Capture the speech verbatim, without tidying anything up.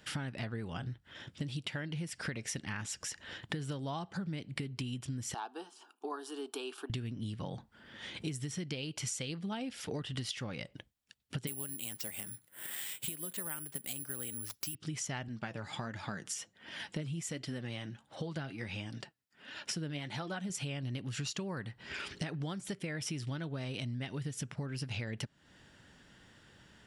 in front of everyone. Then he turned to his critics and asks, "Does the law permit good deeds on the Sabbath, or is it a day for doing evil? Is this a day to save life or to destroy it?" But they wouldn't answer him. He looked around at them angrily and was deeply saddened by their hard hearts. Then he said to the man, "Hold out your hand." So the man held out his hand, and it was restored. At once the Pharisees went away and met with the supporters of Herod to